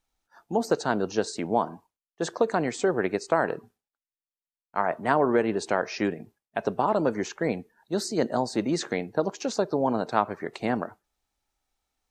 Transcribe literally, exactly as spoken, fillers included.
Most of the time you'll just see one. Just click on your server to get started. Alright, now we're ready to start shooting. At the bottom of your screen, you'll see an L C D screen that looks just like the one on the top of your camera.